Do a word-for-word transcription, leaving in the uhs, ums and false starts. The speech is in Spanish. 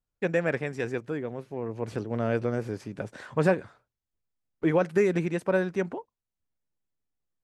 De emergencia, ¿cierto? Digamos, por, por si alguna vez lo necesitas. O sea, igual te elegirías para el tiempo.